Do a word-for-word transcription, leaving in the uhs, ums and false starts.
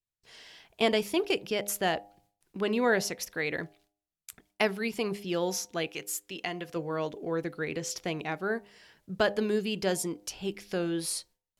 And I think it gets that when you are a sixth grader, everything feels like it's the end of the world or the greatest thing ever, but the movie doesn't take those